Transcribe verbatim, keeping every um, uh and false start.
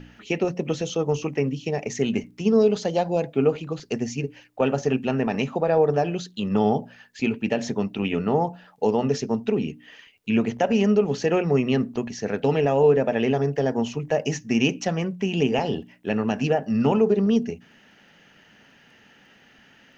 El objeto de este proceso de consulta indígena es el destino de los hallazgos arqueológicos, es decir, cuál va a ser el plan de manejo para abordarlos y no si el hospital se construye o no, o dónde se construye. Y lo que está pidiendo el vocero del movimiento, que se retome la obra paralelamente a la consulta, es derechamente ilegal. La normativa no lo permite.